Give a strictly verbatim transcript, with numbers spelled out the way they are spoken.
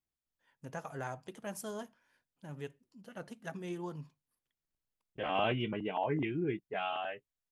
người ta gọi là pick up dancer ấy, là việc rất là thích đam mê luôn. Trời ơi gì mà giỏi dữ vậy trời.